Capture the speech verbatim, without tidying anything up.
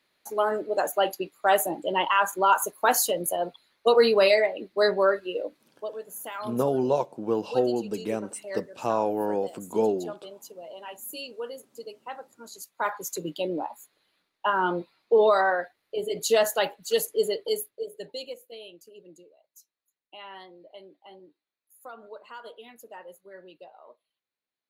to learn what that's like to be present. And I asked lots of questions of, what were you wearing? Where were you? What were the sounds? No lock will hold against the power of gold. Jump into it, and I see what is. Do they have a conscious practice to begin with, um, or is it just like just is it is is the biggest thing to even do it? And and and from what how to answer that is where we go.